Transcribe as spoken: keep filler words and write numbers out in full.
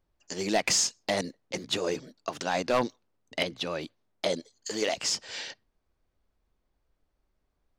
relax en enjoy. Of draai het om, enjoy en relax.